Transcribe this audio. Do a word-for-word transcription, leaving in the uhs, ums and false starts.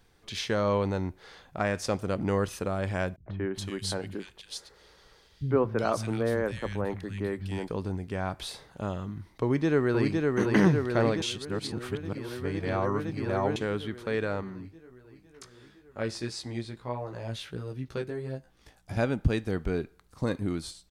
to show, and then I had something up north that I had too, so we kind of just, just built it out from there. Had a couple anchor gigs and then filled in the gaps. Um, but we did a really, we did a really, did a really kind of like fade hour shows. We played um, ISIS Music Hall in Asheville. Have you played there yet? I haven't played there, but Clint, who was